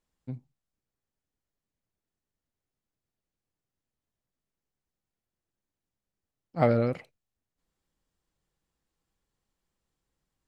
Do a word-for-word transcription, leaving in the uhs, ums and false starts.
Mm. A ver, a ver.